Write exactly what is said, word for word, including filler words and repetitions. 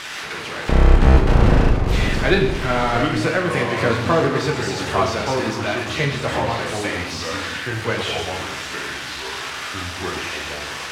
I didn't uh, reset everything because part of the resynthesis process is that it changes the harmonic phase, which